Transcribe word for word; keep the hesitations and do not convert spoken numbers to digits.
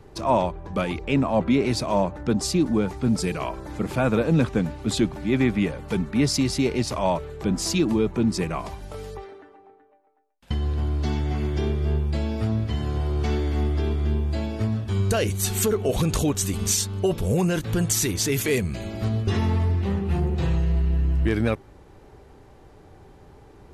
A by n a b s a punt co punt z a. Vir verdere inligting besoek w w w punt b c c s a punt co punt z a. Tyd vir oggendgodsdiens op honderd punt ses F M. Weer